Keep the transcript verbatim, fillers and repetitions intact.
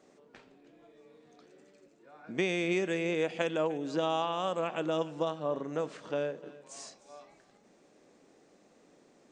بريح الأوزار على الظهر نفخت